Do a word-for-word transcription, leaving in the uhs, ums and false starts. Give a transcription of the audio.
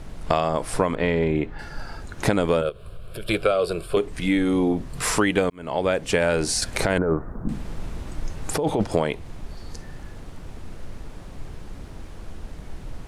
uh, from a kind of a fifty thousand foot view, freedom and all that jazz kind of focal point.